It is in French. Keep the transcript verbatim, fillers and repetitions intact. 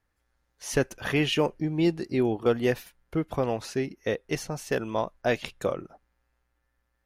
Cette région humide et au relief peu prononcé est essentiellement agricole.